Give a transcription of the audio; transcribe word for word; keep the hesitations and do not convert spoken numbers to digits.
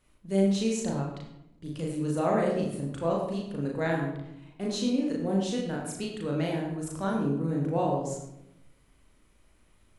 Then she stopped, because he was already some twelve feet from the ground, and she knew that one should not speak to a man who was climbing ruined walls.